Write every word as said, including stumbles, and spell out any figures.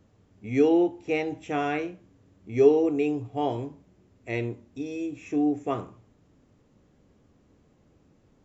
Yeo Kian Chai Yeo Ning Hong and Ye Shufang